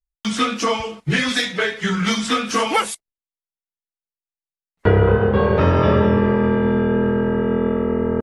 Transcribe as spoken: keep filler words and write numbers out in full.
Control, music make you lose control.